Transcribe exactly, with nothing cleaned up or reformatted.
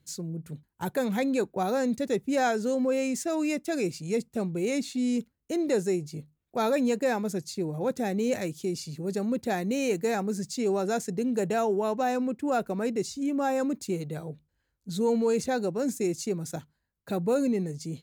sun mutu. A kan hanyar ƙwaron ta tafiya zomo ya yi sauri ya tare shi ya tambaye shi inda zai je. Ƙwaron ya gaya masa cewa wata ne ya aike shi wajen mutane ya gaya musu cewa za su dinga dawowa bayan mutuwa kamar da shi ma ya mutu ya dawo. Zomo ya sha gabansa ya ce masa, ka bar ni na je,